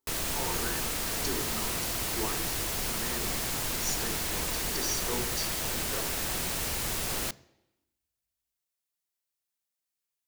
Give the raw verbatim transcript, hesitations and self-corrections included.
oren diwrnod gwaith mewn Steddfod disgownt iddo.